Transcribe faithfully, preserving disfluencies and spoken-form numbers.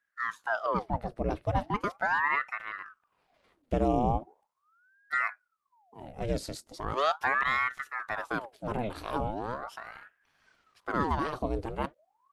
Las placas por las puras placas, pues, pero... Oye, es este, ¿sabes? Más relajado, ¿no? Para abajo, que tan rápido.